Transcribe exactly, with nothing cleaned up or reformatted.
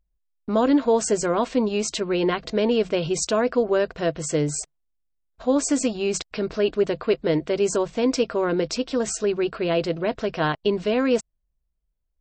Modern horses are often used to reenact many of their historical work purposes. Horses are used, complete with equipment that is authentic or a meticulously recreated replica, in various